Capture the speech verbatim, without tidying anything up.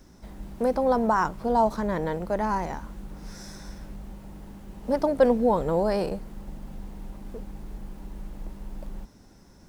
ไม่ต้องลำบากเพื่อเราขนาดนั้นก็ได้อะไม่ต้องเป็นห่วงนะเว้ย